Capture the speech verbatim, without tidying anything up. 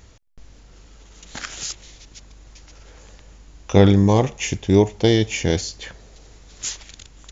кальмар четвертая часть